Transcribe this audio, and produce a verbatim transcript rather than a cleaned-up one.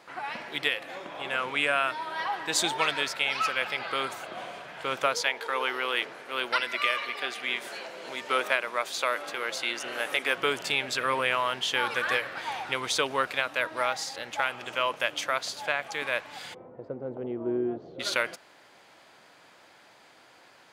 We did. You know, we uh, this was one of those games that I think both both us and Curley really really wanted to get, because we've we both had a rough start to our season. I think that both teams early on showed that they're, you know, we're still working out that rust and trying to develop that trust factor that, and sometimes when you lose, you start to